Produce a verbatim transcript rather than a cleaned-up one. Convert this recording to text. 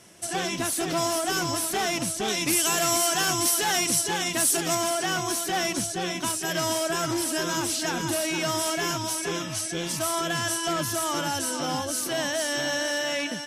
دست کارم حسین بیقرارم حسین دست کارم حسین غم ندارم روز محشر توی یارم سار الله سار الله حسین